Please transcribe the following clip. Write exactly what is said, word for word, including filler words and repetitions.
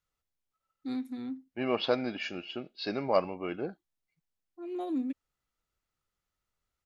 Hı hı. Bilmiyorum, sen ne düşünürsün? Senin var mı böyle? Anladım.